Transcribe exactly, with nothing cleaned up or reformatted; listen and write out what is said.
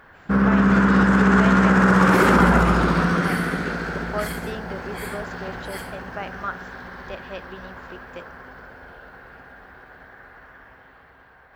Reporting the visible scratches and bite marks that had been inflicted.